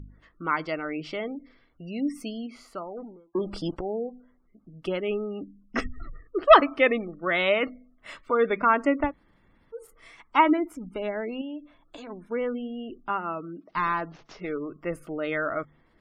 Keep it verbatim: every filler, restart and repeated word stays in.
my generation, you see so many people getting like getting red for the content that and it's very it really um adds to this layer of